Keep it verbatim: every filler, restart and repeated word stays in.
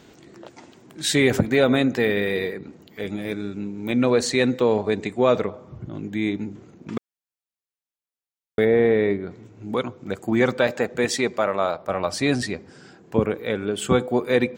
Sí, efectivamente, en el mil novecientos veinticuatro fue, bueno, descubierta esta especie para la, para la ciencia por el sueco Erik